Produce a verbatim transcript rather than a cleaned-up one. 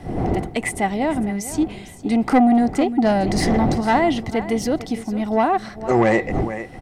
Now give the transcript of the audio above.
peut-être extérieure, mais aussi d'une communauté, de, de son entourage, peut-être des autres qui font miroir. Ouais, ouais.